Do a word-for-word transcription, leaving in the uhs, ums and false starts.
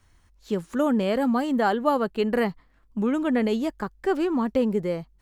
எவ்ளோ நேரமா இந்த அல்வாவை கிண்டறேன், முழுங்குன நெய்ய கக்கவே மாட்டேங்குதே.